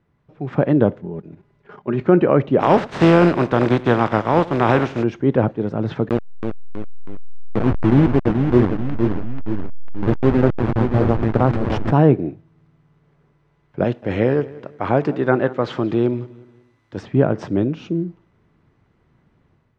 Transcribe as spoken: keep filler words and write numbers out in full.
verändert wurden. Und ich könnte euch die aufzählen und dann geht ihr nachher raus und eine halbe Stunde später habt ihr das alles vergessen. Liebe, Liebe, Liebe, deswegen möchte ich mal noch drastisch zeigen. Vielleicht behält, behaltet ihr dann etwas von dem, dass wir als Menschen